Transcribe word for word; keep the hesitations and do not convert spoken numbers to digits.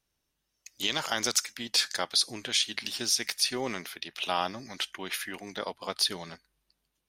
Je nach Einsatzgebiet gab es unterschiedliche Sektionen für die Planung und Durchführung der Operationen.